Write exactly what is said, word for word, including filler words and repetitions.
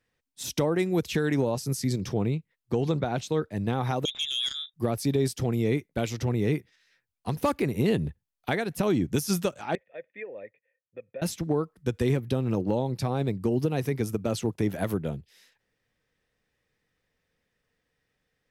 Starting with Charity Lawson season twenty, Golden Bachelor, and now How the Grazie Days twenty-eight, Bachelor twenty-eight, I'm fucking in. I got to tell you, this is the, I, I feel like the best work that they have done in a long time. And Golden, I think, is the best work they've ever done.